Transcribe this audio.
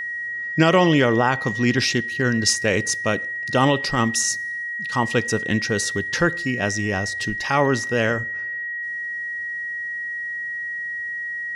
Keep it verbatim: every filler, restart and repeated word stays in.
Not only our lack of leadership here in the States, but Donald Trump's conflicts of interest with Turkey, as he has two towers there.